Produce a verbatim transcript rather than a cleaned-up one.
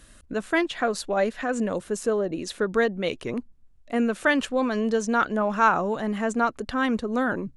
The French housewife has no facilities for bread making, and the French woman does not know how and has not the time to learn.